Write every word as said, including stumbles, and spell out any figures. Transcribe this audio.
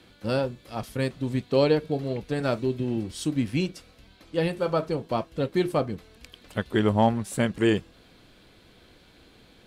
né, à frente do Vitória como treinador do sub vinte. E a gente vai bater um papo. Tranquilo, Fabinho? Tranquilo, Romulo. Sempre